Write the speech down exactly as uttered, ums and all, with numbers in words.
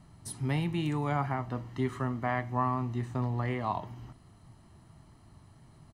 Maybe you will have the different background, different layout.